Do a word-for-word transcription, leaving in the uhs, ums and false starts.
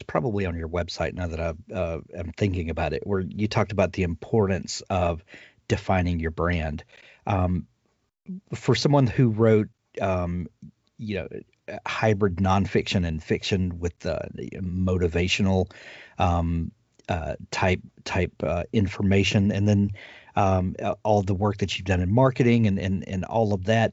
probably on your website now that I uh, am thinking about it, where you talked about the importance of defining your brand. Um, for someone who wrote, um, you know, hybrid nonfiction and fiction with the, the motivational um, uh, type type uh, information, and then um, all the work that you've done in marketing and and and all of that,